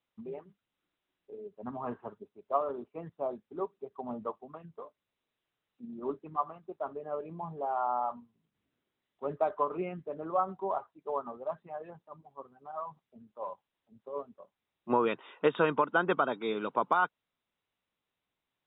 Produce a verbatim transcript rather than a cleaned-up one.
Bien, eh, tenemos el certificado de vigencia del club, que es como el documento, y últimamente también abrimos la cuenta corriente en el banco, así que bueno, gracias a Dios estamos ordenados en todo, en todo, en todo. Muy bien, eso es importante para que los papás